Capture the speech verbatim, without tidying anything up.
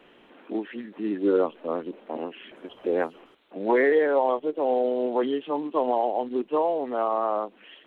au fil des heures, ça, je pense, j'espère. Oui, alors en fait, on voyait sans doute en, en deux temps, on a